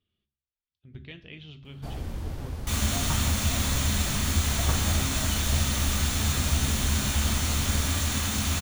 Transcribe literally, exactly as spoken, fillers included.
Een bekend ezelsbruggetje.